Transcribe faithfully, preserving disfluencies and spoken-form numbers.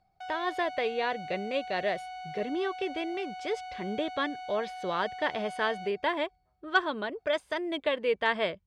ताज़ा तैयार गन्ने का रस गर्मियों के दिन में जिस ठंडेपन और स्वाद का एहसास देता है, वह मन प्रसन्न कर देता है।